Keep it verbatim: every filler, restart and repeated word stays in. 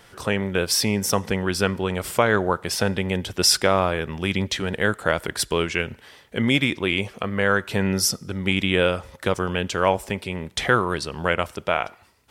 claiming to have seen something resembling a firework ascending into the sky and leading to an aircraft explosion. Immediately, Americans, the media, government are all thinking terrorism right off the bat.